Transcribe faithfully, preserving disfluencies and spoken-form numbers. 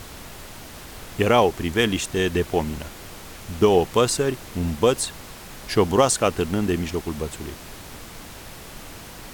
Era o priveliște de pomină. Două păsări, un băț și o broască atârnând de mijlocul bățului.